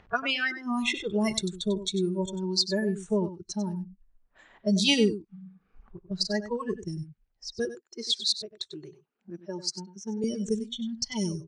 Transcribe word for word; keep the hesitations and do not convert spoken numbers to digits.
I mean, I know I should have liked to have talked to you of what I was very full at the time. And you, what must I call it then, spoke disrespectfully of Hellstadt as a mere village in a tale.